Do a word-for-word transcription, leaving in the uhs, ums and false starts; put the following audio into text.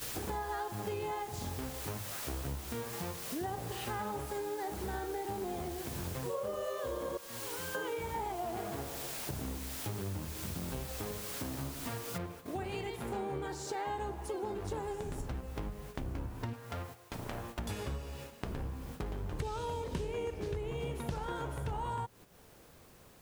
fell off the edge, left the house and left my middleman. Ooh, yeah. Waited for my shadow to undress. Won't keep me from falling.